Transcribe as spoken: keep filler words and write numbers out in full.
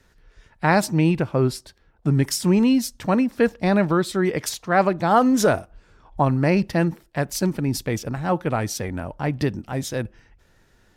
asked me to host the McSweeney's twenty-fifth anniversary extravaganza on May tenth at Symphony Space. And how could I say no? I didn't. I said,